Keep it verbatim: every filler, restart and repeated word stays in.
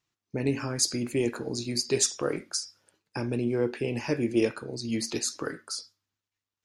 Many high-speed vehicles use disc brakes, and many European heavy vehicles use disc brakes.